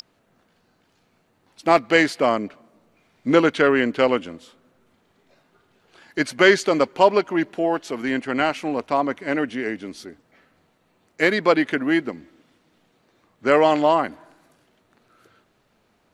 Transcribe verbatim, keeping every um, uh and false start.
It's not based on military intelligence. It's based on the public reports of the International Atomic Energy Agency. Anybody could read them. They're online.